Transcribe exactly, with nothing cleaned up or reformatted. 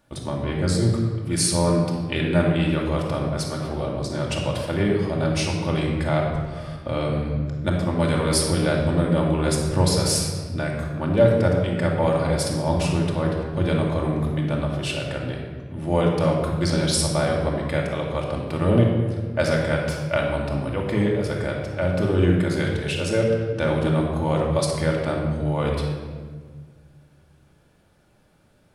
Van végezünk, viszont én nem így akartam ezt megfogalmazni a csapat felé, hanem sokkal inkább, um, nem tudom magyarul ezt hogy lehet mondani, de angolul ezt processnek mondják, tehát inkább arra helyeztem a hangsúlyt, hogy hogyan akarunk minden nap viselkedni. Voltak bizonyos szabályok, amiket el akartam törölni, ezeket elmondtam, hogy oké, okay, ezeket eltöröljük ezért és ezért, de ugyanakkor azt kértem, hogy